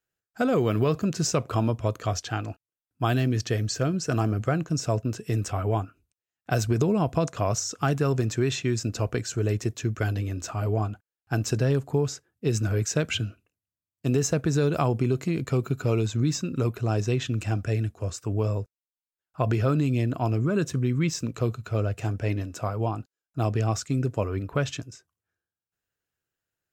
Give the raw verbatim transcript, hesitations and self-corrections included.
Hello and welcome to Subcomma podcast channel. My name is James Soames and I'm a brand consultant in Taiwan. As with all our podcasts, I delve into issues and topics related to branding in Taiwan, and today, of course, is no exception. In this episode, I will be looking at Coca-Cola's recent localization campaign across the world. I'll be honing in on a relatively recent Coca-Cola campaign in Taiwan, and I'll be asking the following questions.